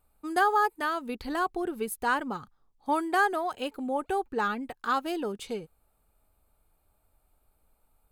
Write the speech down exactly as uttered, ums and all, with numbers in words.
અમદાવાદના વિઠલાપુર વિસ્તારમાં હોન્ડાનો એક મોટો પ્લાન્ટ આવેલો છે.